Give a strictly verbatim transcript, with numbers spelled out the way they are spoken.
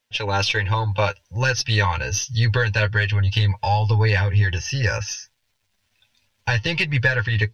your last train home, but let's be honest, you burnt that bridge when you came all the way out here to see us. I think it'd be better for you to